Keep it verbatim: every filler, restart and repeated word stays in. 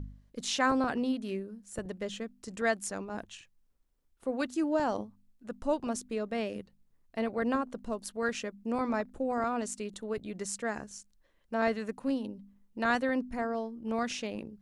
"It shall not need you," said the bishop, "to dread so much. For wit you well, the Pope must be obeyed, and it were not the Pope's worship, nor my poor honesty to wit you distressed, neither the Queen, neither in peril nor shame,